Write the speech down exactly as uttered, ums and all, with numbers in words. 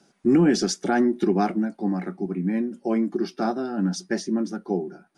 No és estrany trobar-ne com a recobriment o incrustada en espècimens de coure.